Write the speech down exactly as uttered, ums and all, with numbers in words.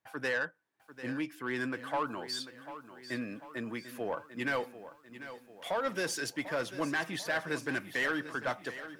for there in week three, and then the Cardinals in in week four. You know, part of this is because one, Matthew Stafford has been a very productive